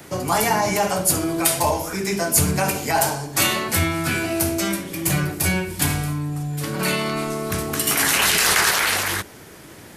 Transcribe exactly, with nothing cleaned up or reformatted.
Моя я танцую как Бог, и ты танцуй как я.